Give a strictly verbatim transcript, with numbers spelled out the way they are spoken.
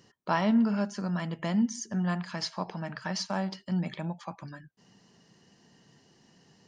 Balm gehört zur Gemeinde Benz im Landkreis Vorpommern-Greifswald in Mecklenburg-Vorpommern.